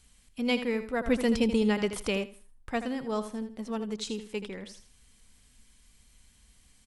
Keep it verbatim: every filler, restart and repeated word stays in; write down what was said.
In a group representing the United States, President Wilson is one of the chief figures.